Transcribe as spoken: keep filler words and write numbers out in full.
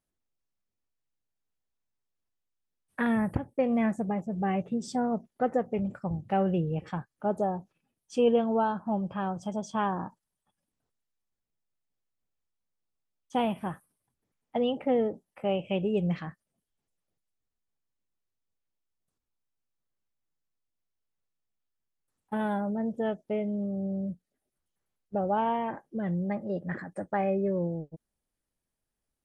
อ่าถ้าเป็นแนวสบายๆที่ชอบก็จะเป็นของเกาหลีค่ะก็จะชื่อเรื่องว่า Hometown ชาชาชาใช่ค่ะอันนี้คือเคยเคยได้ยินไหมคะอ่ามันจะเป็นแบบว่าเหมือนนางเอกนะคะจะไปอยู่